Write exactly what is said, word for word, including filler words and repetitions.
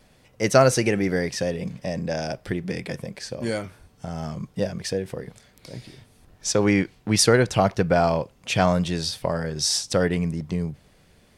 it's honestly going to be very exciting and uh, pretty big, I think. So yeah, um, yeah, I'm excited for you. Thank you. So we we sort of talked about challenges as far as starting the new